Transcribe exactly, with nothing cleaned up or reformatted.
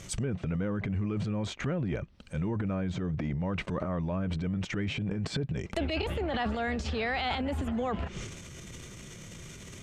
Smith, an American who lives in Australia, an organizer of the March for Our Lives demonstration in Sydney. The biggest thing that I've learned here, and this is more